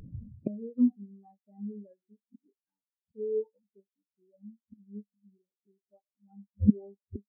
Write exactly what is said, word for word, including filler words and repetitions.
Everyone in my family was used to be so objective to be honest. We used to be like, we got one whole